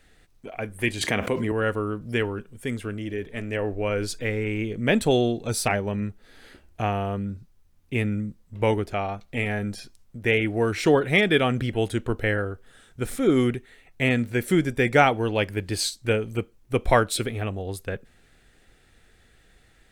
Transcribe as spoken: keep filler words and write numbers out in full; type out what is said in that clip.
I, they just kind of put me wherever there were things were needed. And there was a mental asylum um, in Bogota, and they were short-handed on people to prepare the food, and the food that they got were like the dis- the the the parts of animals that